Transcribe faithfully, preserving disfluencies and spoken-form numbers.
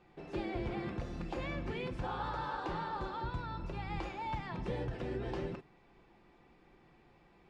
fall, yeah.